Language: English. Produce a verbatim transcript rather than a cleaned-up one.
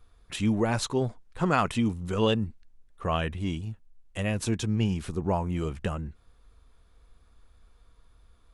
"You rascal, come out, you villain," cried he, "and answer to me for the wrong you have done."